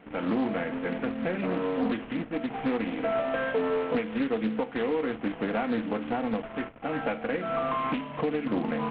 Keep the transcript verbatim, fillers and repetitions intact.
La luna è senza stelle, decise di fiorire. Nel giro di poche ore sui suoi rami sbocciarono sessantatré piccole lune.